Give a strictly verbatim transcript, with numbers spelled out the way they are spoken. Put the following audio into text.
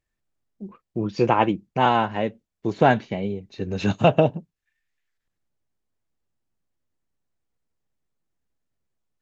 五十打底，那还不算便宜，只能说。